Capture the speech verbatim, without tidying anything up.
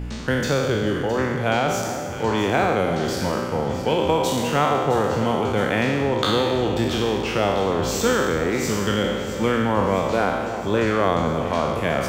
Print out of your boarding pass, or do you have it on your smartphone? Well, the folks from Travelport have come out with their annual Global Digital Traveler Survey, so we're going to learn more about that later on in the podcast.